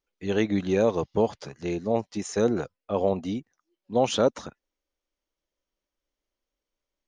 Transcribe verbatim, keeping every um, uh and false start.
irrégulière porte les lenticelles arrondies, blanchâtres.